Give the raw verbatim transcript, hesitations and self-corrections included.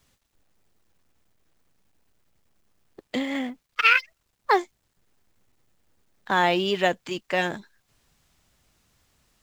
Ahí, ratica.